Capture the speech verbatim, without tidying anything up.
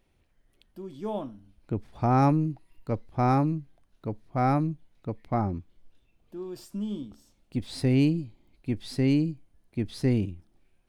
Tuyon. To farm, to farm, to farm, to farm. To sneeze. Keep say, keep say, keep say.